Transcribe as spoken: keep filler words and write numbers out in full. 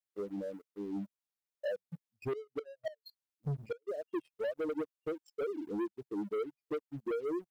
for number three. And Georgia has Georgia actually struggled against Kent State. It was just a very tricky game.